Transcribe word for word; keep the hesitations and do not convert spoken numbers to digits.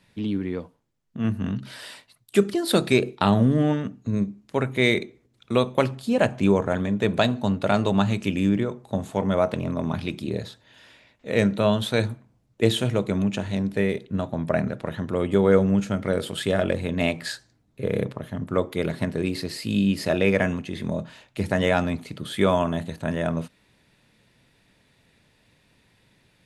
equilibrio. Ujú. Yo pienso que aún, mm, porque lo- cualquier activo realmente va encontrando más equilibrio conforme va teniendo más liquidez. Entonces, eso es lo que mucha gente no comprende. Por ejemplo, yo veo mucho en redes sociales, en X, eh, por ejemplo, que la gente dice, sí, se alegran muchísimo que están llegando instituciones, que están llegando